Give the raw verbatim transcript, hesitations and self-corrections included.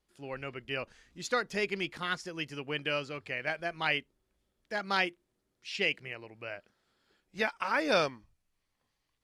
floor, no big deal. You start taking me constantly to the windows, okay, that that might that might shake me a little bit. Yeah, I um